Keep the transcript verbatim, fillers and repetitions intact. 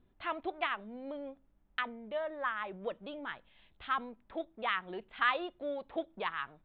ทำทุกอย่างมึง underline wording ใหม่ทำทุกอย่างหรือใช้กูทุกอย่าง